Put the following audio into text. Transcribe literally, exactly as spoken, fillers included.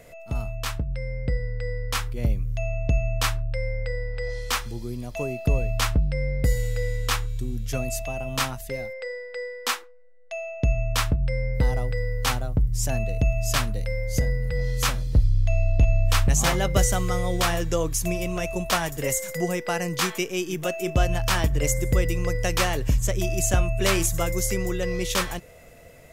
Ah. Game. Bugoy na koy-koy. Two joints parang mafia. Araw, araw, Sunday, Sunday, Sunday, Sunday. Nasa labas ang mga wild dogs, me and my compadres. Buhay parang G T A, iba't iba na address. Di pwedeng magtagal sa iisang place bago simulan mission.